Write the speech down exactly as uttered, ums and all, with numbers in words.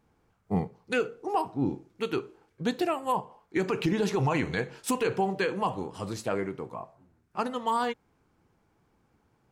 うん。で、うまく、だって、ベテランが、やっぱり切り出しがうまいよね。外へポンってうまく外してあげるとか。あれの間合い